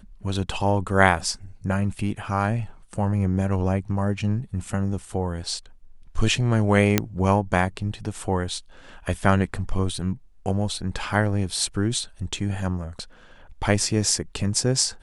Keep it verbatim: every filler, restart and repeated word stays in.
was a tall grass, nine feet high, forming a meadow-like margin in front of the forest. Pushing my way well back into the forest, I found it composed in almost entirely of spruce and two hemlocks, Picea sitchensis